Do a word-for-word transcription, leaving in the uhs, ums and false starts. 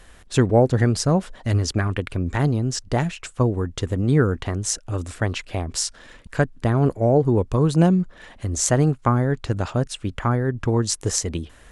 Sir Walter himself and his mounted companions dashed forward to the nearer tents of the French camps, cut down all who opposed them, and setting fire to the huts retired towards the city.